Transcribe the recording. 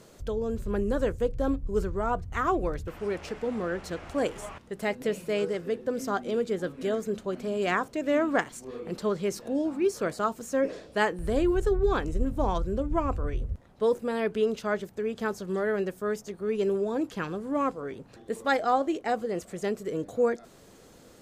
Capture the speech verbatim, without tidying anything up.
stolen from another victim who was robbed hours before the triple murder took place. Detectives say the victim saw images of Gills and Toite after their arrest and told his school resource officer that they were the ones involved in the robbery. Both men are being charged with three counts of murder in the first degree and one count of robbery. Despite all the evidence presented in court,